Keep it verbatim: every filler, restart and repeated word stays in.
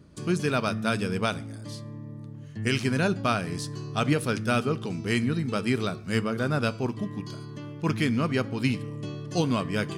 después de la batalla de Vargas. El general Páez había faltado al convenio de invadir la Nueva Granada por Cúcuta, porque no había podido o no había querido